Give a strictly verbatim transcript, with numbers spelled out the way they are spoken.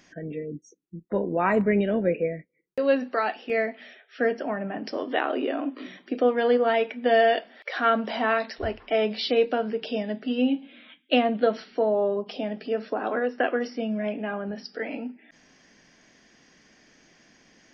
hundreds. But why bring it over here? It was brought here for its ornamental value. People really like the compact, like, egg shape of the canopy and the full canopy of flowers that we're seeing right now in the spring.